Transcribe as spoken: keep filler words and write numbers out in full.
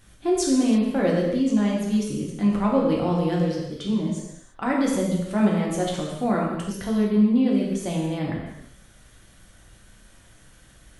Hence we may infer that these nine species, and probably all the others of the genus, are descended from an ancestral form which was colored in nearly the same manner.